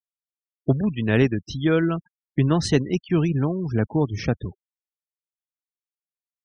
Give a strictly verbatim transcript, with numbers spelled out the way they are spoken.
Au bout d'une allée de tilleuls, une ancienne écurie longe la cour du château.